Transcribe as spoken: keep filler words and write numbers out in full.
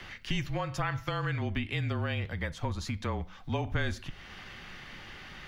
Keith One Time Thurman will be in the ring against Josecito Lopez.